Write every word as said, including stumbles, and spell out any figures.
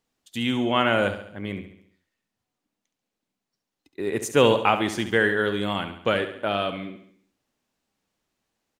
Do you wanna I mean it's still obviously very early on, but, um